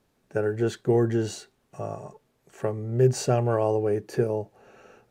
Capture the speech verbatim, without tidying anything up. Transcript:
that are just gorgeous uh, from midsummer all the way till